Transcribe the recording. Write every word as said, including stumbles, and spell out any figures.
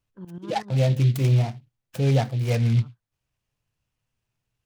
อือยากเรียนมจริงๆอ่ะคืออยากเรียน